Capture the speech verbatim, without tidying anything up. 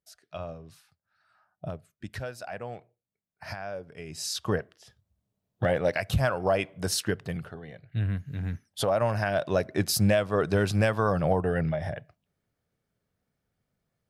of, of because I don't have a script, right? Like I can't write the script in Korean. Mm-hmm, mm-hmm. So I don't have, like, it's never, there's never an order in my head.